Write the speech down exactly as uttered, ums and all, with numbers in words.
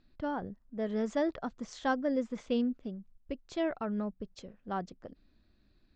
at all. The result of the struggle is the same thing, picture or no picture, logical.